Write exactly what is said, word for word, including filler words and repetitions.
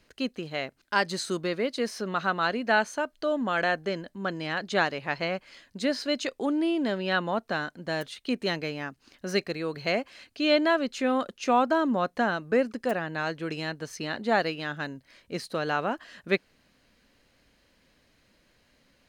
ਕੀਤੀ ਹੈ। ਅੱਜ ਸੂਬੇ ਵਿੱਚ ਇਸ ਮਹਾਮਾਰੀ ਦਾ ਸਭ ਤੋਂ ਮਾੜਾ ਦਿਨ ਮੰਨਿਆ ਜਾ ਰਿਹਾ ਹੈ, ਜਿਸ ਵਿੱਚ ਉੱਨੀ ਨਵੀਆਂ ਮੌਤਾਂ ਦਰਜ ਕੀਤੀਆਂ ਗਈਆਂ। ਜ਼ਿਕਰਯੋਗ ਹੈ ਕਿ ਇਹਨਾਂ ਵਿੱਚੋਂ ਚੌਦਾਂ ਮੌਤਾਂ ਬਿਰਧ ਘਰਾਂ ਨਾਲ ਜੁੜੀਆਂ ਦੱਸੀਆਂ ਜਾ ਰਹੀਆਂ ਹਨ। ਇਸ ਤੋਂ ਇਲਾਵਾ